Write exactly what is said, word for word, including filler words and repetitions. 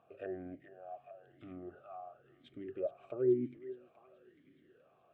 a, um, it's going to be a three